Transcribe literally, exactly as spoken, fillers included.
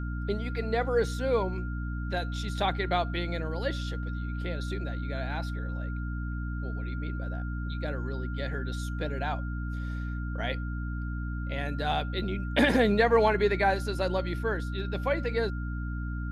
And you can never assume that she's talking about being in a relationship with you. You can't assume that. You got to ask her, like, well, what do you mean by that? You got to really get her to spit it out, right? And uh, and you, you never want to be the guy that says, I love you first. The funny thing is,